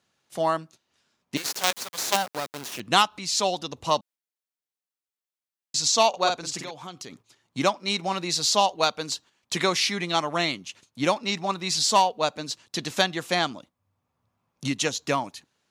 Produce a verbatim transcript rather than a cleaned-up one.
form. These types of assault weapons should not be sold to the public. These assault weapons to go hunting. You don't need one of these assault weapons to go shooting on a range. You don't need one of these assault weapons to defend your family. You just don't.